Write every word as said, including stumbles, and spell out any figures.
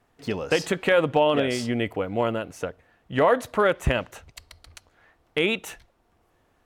ridiculous. They took care of the ball in yes. a unique way. More on that in a sec. Yards per attempt. Eight